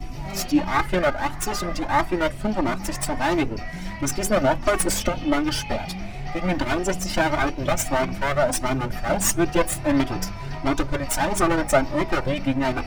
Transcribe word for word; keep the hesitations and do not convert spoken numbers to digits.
die A vierhundertachtzig und die A vierhundertfünfundachtzig zu reinigen. Das Gießener Nordkreuz ist stundenlang gesperrt. Gegen den dreiundsechzig Jahre alten Lastwagenfahrer aus Rheinland-Pfalz wird jetzt ermittelt. Laut der Polizei soll er mit seinem L K W gegen eine